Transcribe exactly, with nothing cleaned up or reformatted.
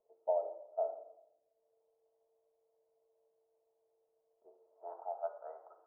five four. This vehicle has a good